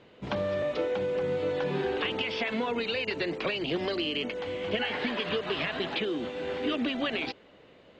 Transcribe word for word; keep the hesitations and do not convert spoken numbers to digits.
I guess I'm more related than plain humiliated. And I think that you'll be happy, too. You'll be winners.